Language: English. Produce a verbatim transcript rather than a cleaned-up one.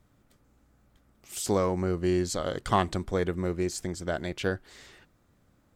slow movies, uh, contemplative movies, things of that nature.